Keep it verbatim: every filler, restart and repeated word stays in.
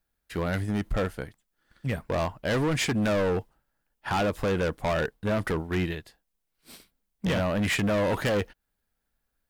If you want everything to be perfect. Yeah. Well, everyone should know how to play their part. They don't have to read it. You yeah. know, and you should know, okay,